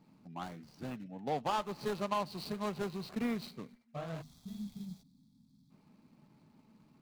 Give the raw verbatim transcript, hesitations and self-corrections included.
com mais ânimo. Louvado seja nosso Senhor Jesus Cristo. Para